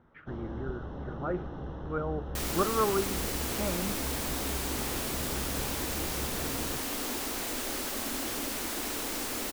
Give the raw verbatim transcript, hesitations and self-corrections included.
for you. Your, your life will literally change.